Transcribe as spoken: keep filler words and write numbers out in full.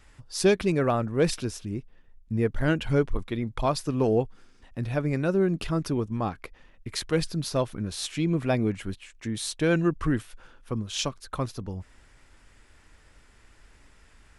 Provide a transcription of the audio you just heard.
circling around restlessly in the apparent hope of getting past the law and having another encounter with Mike, expressed himself in a stream of language which drew stern reproof from the shocked constable.